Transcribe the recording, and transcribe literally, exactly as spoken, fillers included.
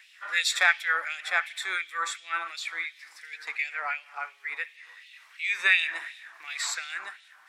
This chapter, uh, chapter two and verse one, let's read through it together. I, I will read it. You then, my son,